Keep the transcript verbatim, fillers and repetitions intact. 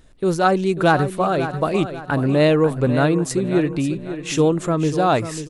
He was highly gratified by it, and an air of benign severity shone from his eyes.